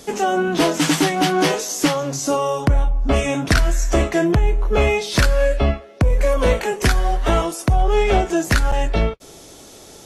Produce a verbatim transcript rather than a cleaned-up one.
Done just sing this song, so wrap me in plastic and make me shine. We can make a dollhouse, follow your design.